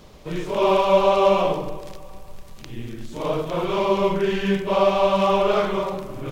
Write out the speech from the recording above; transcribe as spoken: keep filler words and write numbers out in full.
Qu'il soit alors pris par la gloire.